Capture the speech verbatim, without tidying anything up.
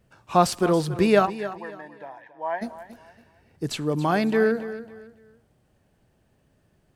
Hospitals be up where men die. Why? It's a reminder